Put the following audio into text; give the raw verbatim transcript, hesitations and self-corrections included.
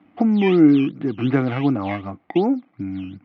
콧물 이제 분장을 하고 나와갖고 음,